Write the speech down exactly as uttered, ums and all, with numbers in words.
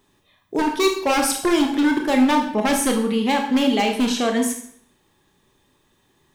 उनकी कॉस्ट को इंक्लूड करना बहुत ज़रूरी है अपने लाइफ इंश्योरेंस